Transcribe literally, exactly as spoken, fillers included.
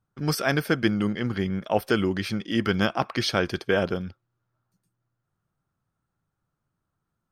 muss eine Verbindung im Ring auf der logischen Ebene abgeschaltet werden.